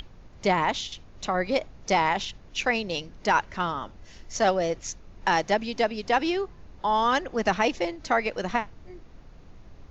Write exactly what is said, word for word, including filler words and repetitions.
dash target dash training dot com. So it's uh, www on with a hyphen, target with a hyphen,